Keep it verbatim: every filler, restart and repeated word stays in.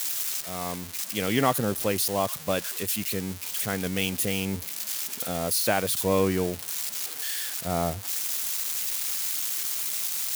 Um, you know, you're not going to replace luck, but if you can kind of maintain uh, status quo, you'll uh,